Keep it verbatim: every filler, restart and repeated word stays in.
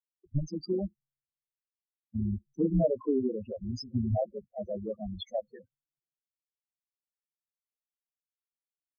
the pencil tool. And here's another cool little hit. This is going to help us as I work on the structure.